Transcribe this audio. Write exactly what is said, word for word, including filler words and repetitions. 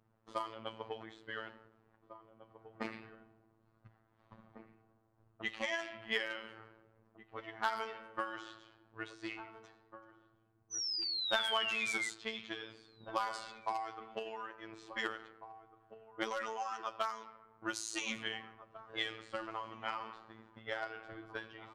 Son, and of the Holy Spirit. Son, and of the Holy Spirit. You can't give what you haven't first received. That's why Jesus teaches, blessed are the poor in spirit. We learn a lot about receiving in the Sermon on the Mount, the Beatitudes that Jesus